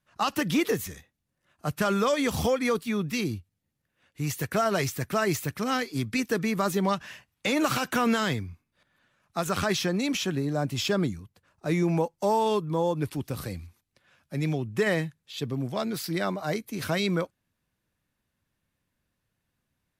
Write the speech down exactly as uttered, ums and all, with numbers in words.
אל תגיד את זה. אתה לא יכול להיות יהודי. היא הסתכלה עליי, הסתכלה, הסתכלה, היא הביטה בי, ואז היא אמרה, אין לך קרניים. אז החיישנים שלי לאנטישמיות היו מאוד מאוד מפותחים. אני מודה שבמובן מסוים הייתי חיים מאוד...